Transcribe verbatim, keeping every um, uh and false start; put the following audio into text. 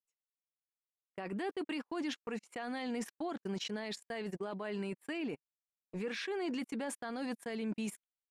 Когда ты приходишь в профессиональный спорт и начинаешь ставить глобальные цели, вершиной для тебя становится Олимпийские